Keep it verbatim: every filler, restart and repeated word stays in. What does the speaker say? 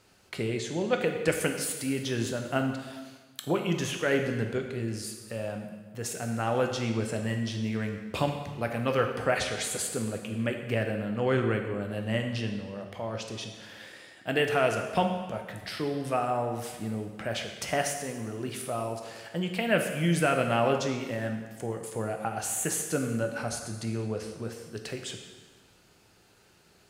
Okay, so we'll look at different stages, and, and what you described in the book is um, this analogy with an engineering pump, like another pressure system like you might get in an oil rig or in an engine or a power station. And it has a pump, a control valve, you know, pressure testing, relief valves, and you kind of use that analogy um, for, for a, a system that has to deal with, with the types of